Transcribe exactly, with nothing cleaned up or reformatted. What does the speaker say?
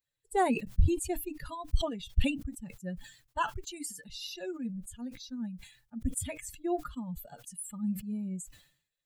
Today, a P T F E car polish paint protector that produces a showroom metallic shine and protects for your car for up to five years.